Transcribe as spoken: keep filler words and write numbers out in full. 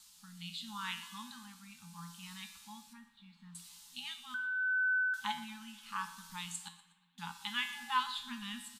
for nationwide home delivery of organic cold-pressed juices and at nearly half the price of the shop. And I can vouch for this